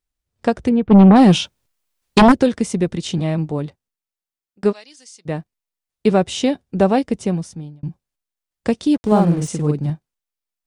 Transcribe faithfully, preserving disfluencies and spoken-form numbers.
Как ты не понимаешь? И мы только себе причиняем боль. Говори за себя. И вообще, давай-ка тему сменим. Какие планы на сегодня?